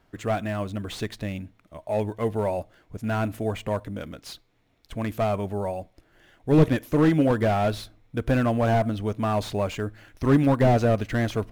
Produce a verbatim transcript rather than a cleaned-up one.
which right now is number sixteen uh, all, overall with nine four-star commitments, twenty-five overall. We're looking at three more guys, depending on what happens with Miles Slusher, three more guys out of the transfer